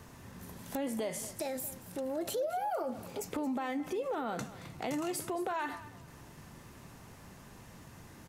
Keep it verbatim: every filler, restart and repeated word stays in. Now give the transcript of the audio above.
What is this? This Timon. It's Pumbaa and Timon. And who is Pumbaa?